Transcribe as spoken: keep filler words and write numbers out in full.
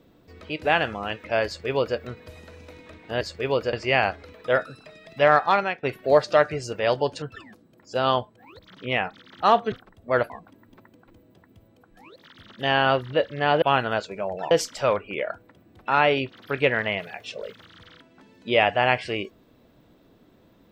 Keep that in mind, because we will do. Because we will do. Yeah, there, there are automatically four star pieces available to. So, yeah, I'll be where to find them. Now, th now find them as we go along. This toad here, I forget her name actually. Yeah, that actually.